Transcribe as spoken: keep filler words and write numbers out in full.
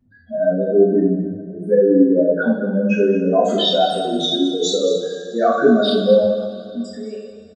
Uh, that would have been very uh, complimentary, and the office staff of the studio. So, yeah, I couldn't ask for more. That's great.